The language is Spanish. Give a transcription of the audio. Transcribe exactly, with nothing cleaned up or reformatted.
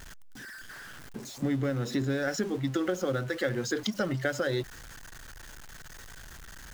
Es muy bueno, sí. Hace poquito un restaurante que abrió cerquita a mi casa, de